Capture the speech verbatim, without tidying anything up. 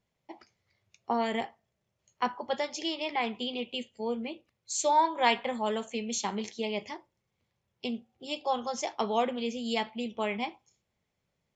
और आपको पता चाहिए इन्हें नाइनटीन एटी फोर में song writer hall of fame में शामिल किया गया था। इन ये कौन कौन से अवार्ड मिले थे ये आपके लिए इम्पोर्टेंट है।